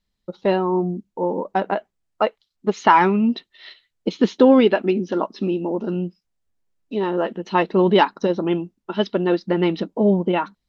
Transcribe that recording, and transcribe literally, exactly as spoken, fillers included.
a film or a, a, like the sound. It's the story that means a lot to me more than, you know, like the title or the actors. I mean, my husband knows the names of all the actors